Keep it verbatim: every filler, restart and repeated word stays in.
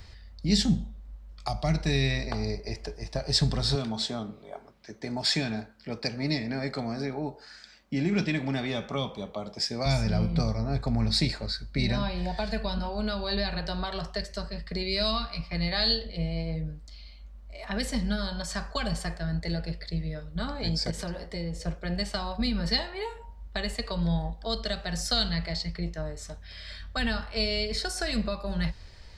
Y es un, aparte, eh, esta, esta, es un proceso de emoción, digamos, te, te emociona, lo terminé, ¿no? Es como decir, uh, y el libro tiene como una vida propia, aparte, se va sí. del autor, ¿no? Es como los hijos, se piran. No, y aparte cuando uno vuelve a retomar los textos que escribió, en general, eh, a veces no, no se acuerda exactamente lo que escribió, ¿no? Y te, sor te sorprendes a vos mismo, y dices, ah, mira, parece como otra persona que haya escrito eso. Bueno, eh, yo soy un poco una